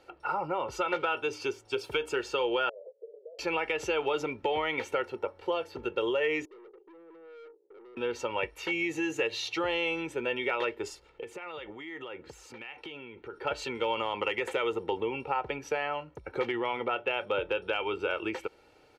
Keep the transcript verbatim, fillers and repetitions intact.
I don't know, something about this just, just fits her so well. Like I said, wasn't boring. It starts with the plucks, with the delays. And there's some like teases as strings, and then you got like this, it sounded like weird like smacking percussion going on, but I guess that was a balloon popping sound. I could be wrong about that, but that, that was at least the